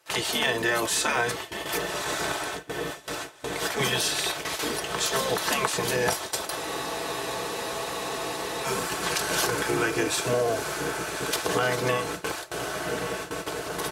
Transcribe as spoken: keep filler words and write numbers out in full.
here and outside. We just small things in there. Put like a small magnet.